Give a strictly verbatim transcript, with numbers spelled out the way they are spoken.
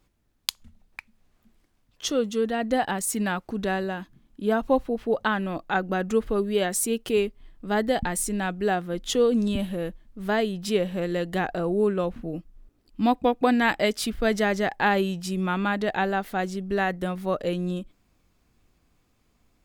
Tso dzo ɖa de asi na kuɖala, yeƒe ƒoƒo anɔ agbadroƒe wuiasieke va de asi na blaeve tso nyiehe va yi dziehe le ga ewo lɔƒo. Mɔkpɔkpɔ na etsi ƒe dzadza ayi dzi mama ɖe alafa dzi blaade-vɔ-enyi.